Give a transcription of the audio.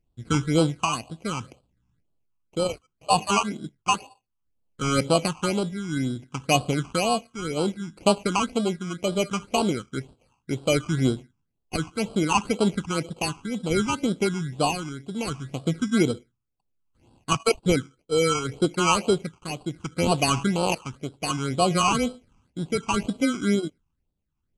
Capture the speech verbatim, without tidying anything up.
Precisa de falar, por quê? Porque só fala é, plataforma de situações software, onde software mais famoso do mundo para usar processamento, esse site dias. Aí, tipo assim, lá você quando você cria um aplicativo, aí já tem todo o design e tudo mais, você só configura. Aí, por exemplo, é, você tem lá esse aplicativo que tem uma base nova, você está dentro das áreas, e você faz tipo, e,